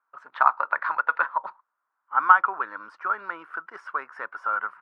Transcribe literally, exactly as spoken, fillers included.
of chocolate that come with the bill. I'm Michael Williams. Join me for this week's episode of